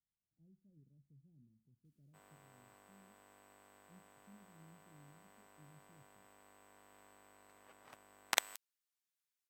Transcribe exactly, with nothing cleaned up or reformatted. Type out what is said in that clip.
Alfa y rayos gamma. Posee carácter radioactivo. Es químicamente inerte y gaseoso.